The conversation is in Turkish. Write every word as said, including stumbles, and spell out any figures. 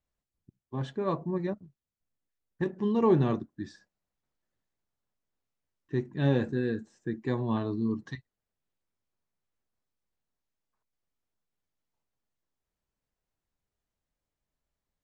Başka aklıma gel. Hep bunlar oynardık biz. Tek, evet evet. Tekken vardı doğru. Tek,